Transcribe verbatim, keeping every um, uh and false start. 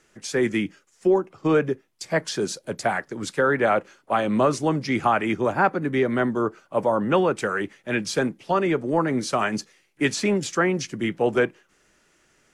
say the Fort Hood, Texas attack that was carried out by a Muslim jihadi who happened to be a member of our military and had sent plenty of warning signs. It seemed strange to people that